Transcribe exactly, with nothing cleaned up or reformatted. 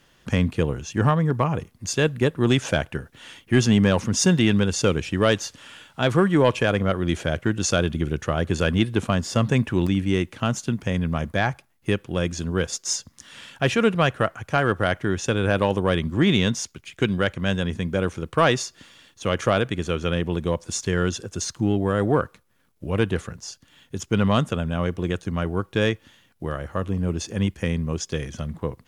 painkillers. You're harming your body. Instead, get Relief Factor. Here's an email from Cindy in Minnesota. She writes, I've heard you all chatting about Relief Factor, decided to give it a try because I needed to find something to alleviate constant pain in my back, hip, legs, and wrists. I showed it to my chiropractor who said it had all the right ingredients, but she couldn't recommend anything better for the price. So I tried it because I was unable to go up the stairs at the school where I work. What a difference. It's been a month and I'm now able to get through my workday where I hardly notice any pain most days, unquote.